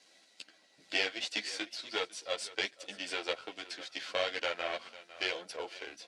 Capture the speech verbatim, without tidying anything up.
Der wichtigste Zusatzaspekt in dieser Sache betrifft die Frage danach, wer uns aufhält.